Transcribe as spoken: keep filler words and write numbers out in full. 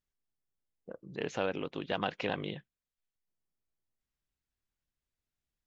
Debes saberlo tú, ya marqué la mía.